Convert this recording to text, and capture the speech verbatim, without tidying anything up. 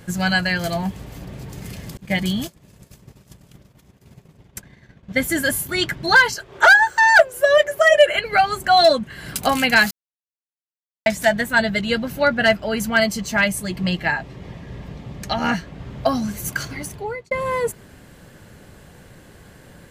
There's one other little goodie. This is a sleek blush. Ah, I'm so excited, in rose gold. Oh my gosh. I've said this on a video before, but I've always wanted to try sleek makeup. Ah, oh, this color is gorgeous.